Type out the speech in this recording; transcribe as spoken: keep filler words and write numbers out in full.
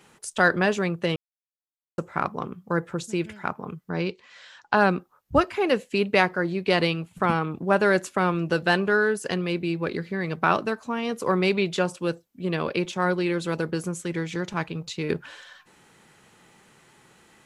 start measuring things as a problem or a perceived mm-hmm. problem, right? Um, what kind of feedback are you getting from, whether it's from the vendors and maybe what you're hearing about their clients, or maybe just with, you know, H R leaders or other business leaders you're talking to?